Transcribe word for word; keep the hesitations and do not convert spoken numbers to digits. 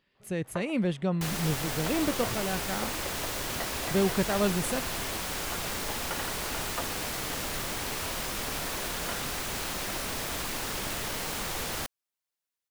צאצאים, ויש גם מבוגרים בתוך הלהקה, והוא כתב על זה ספר.